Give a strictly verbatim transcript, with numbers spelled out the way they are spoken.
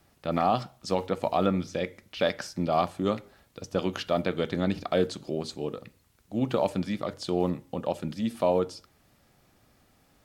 Danach sorgte vor allem Zach Jackson dafür, dass der Rückstand der Göttinger nicht allzu groß wurde. Gute Offensivaktionen und Offensivfouls